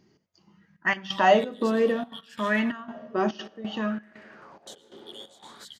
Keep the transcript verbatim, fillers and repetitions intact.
Ein Stallgebäude, Scheune, Waschküche